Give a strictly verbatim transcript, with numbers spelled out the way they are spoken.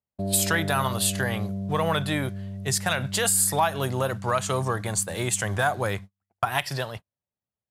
straight down on the string. What I want to do is kind of just slightly let it brush over against the A string. That way, if I accidentally